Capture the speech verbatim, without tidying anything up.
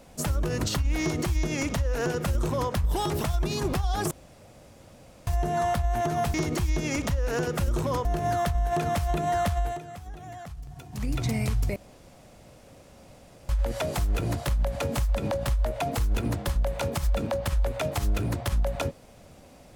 چی دیگه بخواب خب همین باز دیگه بخواب دی جی ب